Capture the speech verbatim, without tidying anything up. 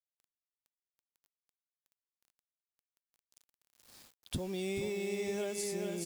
تو میرسی